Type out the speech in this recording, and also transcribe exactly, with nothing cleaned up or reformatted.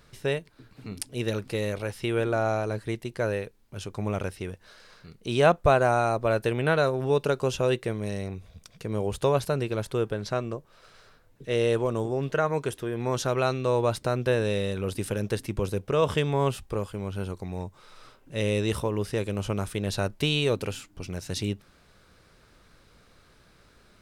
dice y del que recibe la, la crítica, de eso, cómo la recibe. Y ya para, para terminar, hubo otra cosa hoy que me, que me gustó bastante y que la estuve pensando. Eh, bueno, hubo un tramo que estuvimos hablando bastante de los diferentes tipos de prójimos, prójimos eso, como eh, dijo Lucía, que no son afines a ti, otros pues necesitan